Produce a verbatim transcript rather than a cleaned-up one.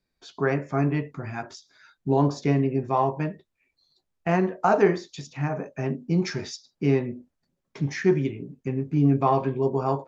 grant funded, perhaps longstanding involvement, and others just have an interest in contributing and being involved in global health